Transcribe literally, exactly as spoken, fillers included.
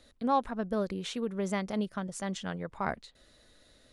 In all probability, she would resent any condescension on your part.